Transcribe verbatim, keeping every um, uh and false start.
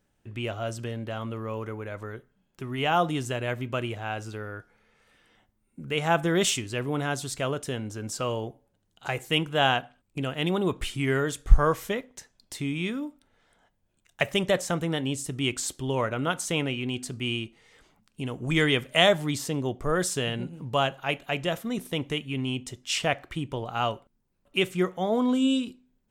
be a husband down the road or whatever. The reality is that everybody has their, they have their issues. Everyone has their skeletons. And so I think that, you know, anyone who appears perfect to you, I think that's something that needs to be explored. I'm not saying that you need to be, you know, weary of every single person, mm-hmm. but I, I definitely think that you need to check people out. If you're only